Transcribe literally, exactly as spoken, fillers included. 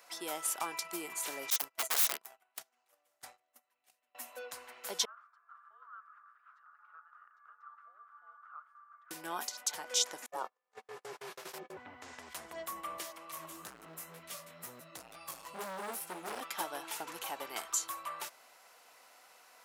P S onto the installation position. Adjust. Do not touch the flower. Remove the wood cover from the cabinet.